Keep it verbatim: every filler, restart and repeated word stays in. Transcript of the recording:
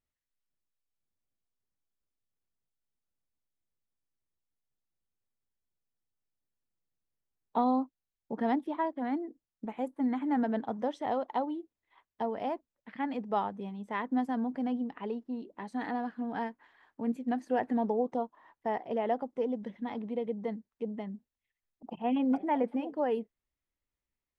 آه، وكمان في حاجة كمان باحس إن إحنا ما بنقدّرش أوي أوي أوقات خنقة بعض، يعني ساعات مثلًا ممكن آجي عليكِ عشان أنا مخنوقة وأنتِ في نفس الوقت مضغوطة، فالعلاقة بتقلب بخناقة كبيرة جدًا، جدًا، في حين إن إحنا الاتنين كويس